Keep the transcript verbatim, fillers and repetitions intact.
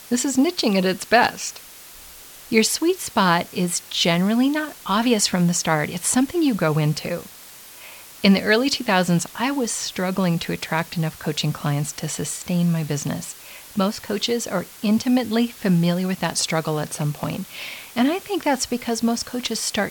This is niching at its best. Your sweet spot is generally not obvious from the start. It's something you grow into. In the early two thousands, I was struggling to attract enough coaching clients to sustain my business. Most coaches are intimately familiar with that struggle at some point. And I think that's because most coaches start